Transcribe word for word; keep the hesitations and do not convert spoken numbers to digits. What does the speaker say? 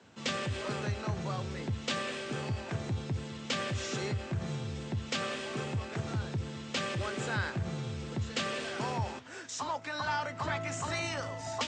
What they know about me? Shit. One time. Uh, smoking loud and cracking seals.